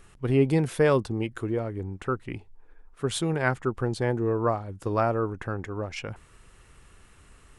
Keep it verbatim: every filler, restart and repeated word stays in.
But he again failed to meet Kuryagin in Turkey, for soon after Prince Andrew arrived, the latter returned to Russia.